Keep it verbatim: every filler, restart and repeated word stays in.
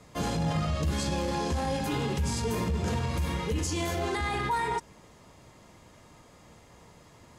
为将来完。